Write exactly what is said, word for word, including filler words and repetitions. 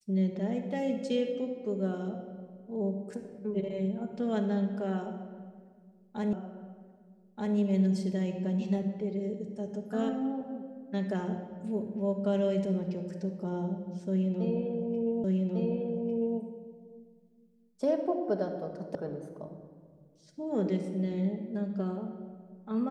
ね、大体 J-ポップ が多くて、あとはなんかアニ、アニメの主題歌になってる歌とあか、なんかボ、ボーカロイドの曲とか、そういうの、そういうの。J-ポップ だと叩くんですか？そうですね。なんか、あんま